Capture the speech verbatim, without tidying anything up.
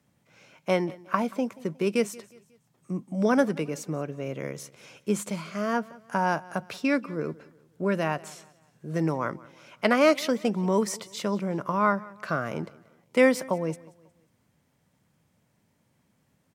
And I think the biggest, one of the biggest motivators is to have a, a peer group where that's the norm. And I actually think most children are kind. There's always